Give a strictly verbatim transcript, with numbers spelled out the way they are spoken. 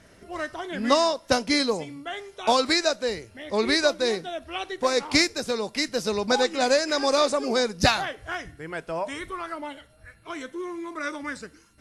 No, tranquilo. Olvídate, olvídate. Pues quíteselo, quíteselo. Me declaré enamorado de esa mujer, ya. Dime todo. Oye, tú eres un hombre de dos meses.